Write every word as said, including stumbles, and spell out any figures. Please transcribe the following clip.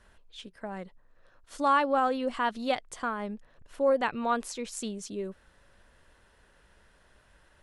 she cried. "Fly while you have yet time, before that monster sees you."